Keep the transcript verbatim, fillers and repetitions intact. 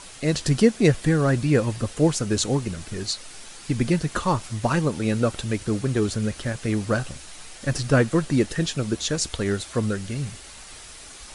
And to give me a fair idea of the force of this organ of his, he began to cough violently enough to make the windows in the cafe rattle, and to divert the attention of the chess players from their game.